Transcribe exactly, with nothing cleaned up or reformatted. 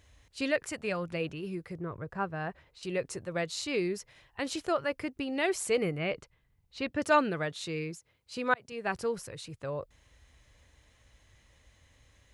She looked at the old lady who could not recover, she looked at the red shoes, and she thought there could be no sin in it. She had put on the red shoes. She might do that also, she thought.